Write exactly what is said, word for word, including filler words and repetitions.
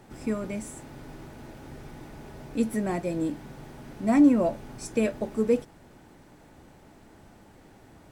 目標です。いつまでに何をしておくべき